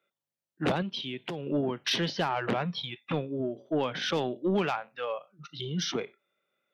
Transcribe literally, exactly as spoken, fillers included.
软体动物吃下软体动物或受污染的饮水，